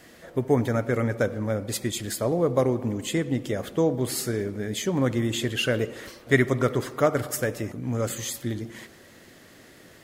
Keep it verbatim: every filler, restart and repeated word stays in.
Вы помните, на первом этапе мы обеспечили столовое оборудование, учебники, автобусы, еще многие вещи решали. Переподготовку кадров, кстати, мы осуществили.